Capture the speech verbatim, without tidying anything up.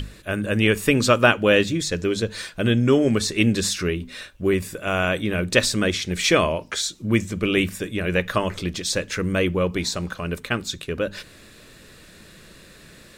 And, and you know, things like that, where, as you said, there was a, an enormous industry with, uh, you know, decimation of sharks with the belief that, you know, their cartilage, et cetera, may well be some kind of cancer cure. But